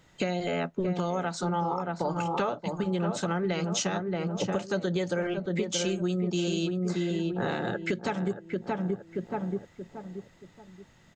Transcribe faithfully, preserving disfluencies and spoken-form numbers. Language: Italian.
che appunto ora sono a Porto e quindi non sono a Lecce, ho portato dietro il P C, quindi, quindi eh, più tardi più tardi più tardi più tardi più tardi